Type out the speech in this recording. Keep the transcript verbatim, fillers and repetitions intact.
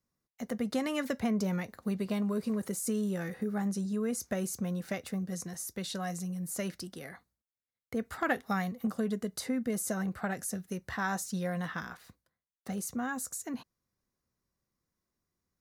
At the beginning of the pandemic, we began working with a C E O who runs a U S-based manufacturing business specialising in safety gear. Their product line included the two best-selling products of their past year and a half, face masks and